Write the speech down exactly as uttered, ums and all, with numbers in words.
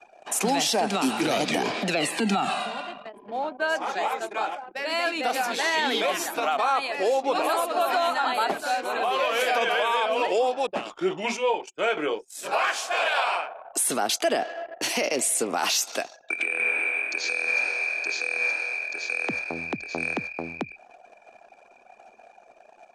Sluša i gleda. dvesta dva. Moda dvesta dva. Velika, velika. dvesta dva povoda. dvesta dva povoda. Kakve gužo, šta je bro? Svaštara! Svaštara? E, svašta.